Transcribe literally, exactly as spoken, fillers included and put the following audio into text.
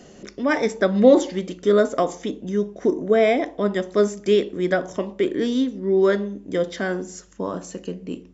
what is the most ridiculous outfit you could wear on your first date without completely ruin your chance for a second date